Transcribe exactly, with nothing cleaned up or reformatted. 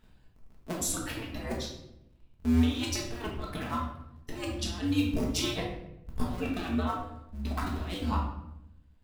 उस खेतर नीच धर्म पकड़ा ते जानी पूछी है भंग करना दुखदाई था।